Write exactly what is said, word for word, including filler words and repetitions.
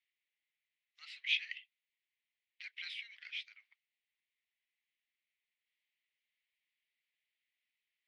Nasıl bir şey? Depresyon ilaçları mı?